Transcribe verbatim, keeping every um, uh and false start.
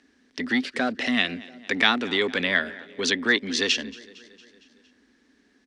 The Greek god Pan, the god of the open air, was a great musician.